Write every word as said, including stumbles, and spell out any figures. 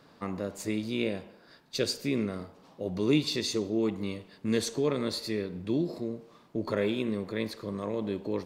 Це є частина обличчя сьогодні, нескореності духу України, українського народу і кожного.